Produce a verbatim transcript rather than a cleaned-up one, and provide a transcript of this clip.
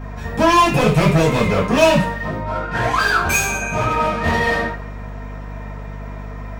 Plopărtă, plopărtă, plop!